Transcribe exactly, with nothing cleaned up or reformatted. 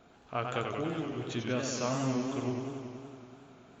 А какую у тебя самую крупную?